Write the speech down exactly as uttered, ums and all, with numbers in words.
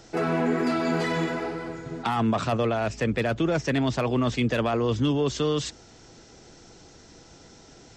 Han bajado las temperaturas, tenemos algunos intervalos nubosos.